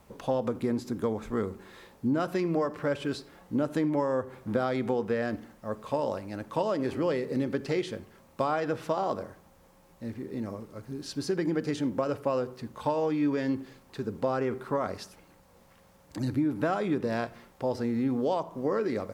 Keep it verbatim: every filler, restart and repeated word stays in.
Paul begins to go through. Nothing more precious, nothing more valuable than our calling. And a calling is really an invitation by the Father. And if you, you know, a specific invitation by the Father to call you in to the body of Christ. And if you value that, Paul's saying you walk worthy of it.